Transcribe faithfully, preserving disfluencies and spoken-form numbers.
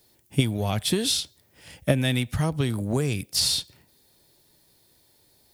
He watches, and then he probably waits